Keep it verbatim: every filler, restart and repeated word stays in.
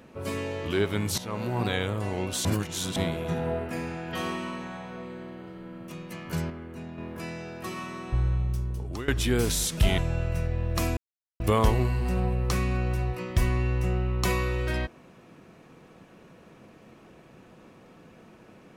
living someone else's routine. We're just skin and bone.